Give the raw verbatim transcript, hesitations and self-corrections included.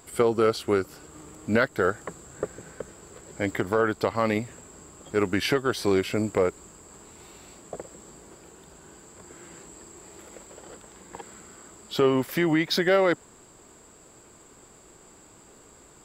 fill this with nectar and convert it to honey. It'll be sugar solution, but so a few weeks ago I